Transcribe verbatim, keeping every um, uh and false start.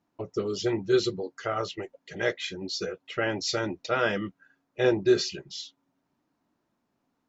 of those invisible cosmic connections that transcend time and distance.